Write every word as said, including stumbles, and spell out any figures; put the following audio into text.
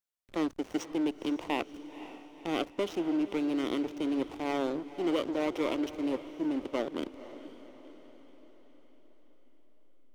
of the systemic impact, uh, especially when we bring in our understanding of how, you know, that larger understanding of human development.